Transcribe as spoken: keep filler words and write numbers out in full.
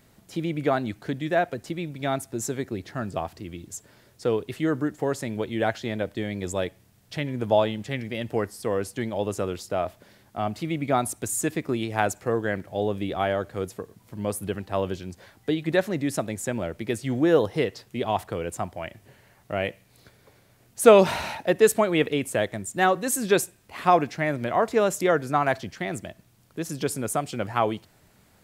T V Be Gone, you could do that, but T V Be Gone specifically turns off T Vs. So if you were brute forcing, what you'd actually end up doing is like changing the volume, changing the import source, doing all this other stuff. Um, T V Be Gone specifically has programmed all of the I R codes for, for most of the different televisions, but you could definitely do something similar because you will hit the off code at some point, right? So at this point, we have eight seconds. Now, this is just how to transmit. R T L S D R does not actually transmit. This is just an assumption of how we